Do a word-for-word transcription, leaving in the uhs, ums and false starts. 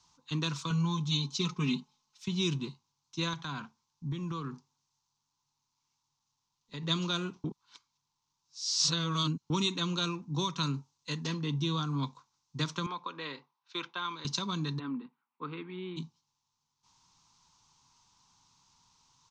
e nder fannuji certuɗi fijirde théâtre bindol e ɗemgal Ceylon woni ɗemgal gotal e ɗemɗe diwan makko. Defte makko ɗe firtama e caɓanɗe ɗemɗe. O heɓi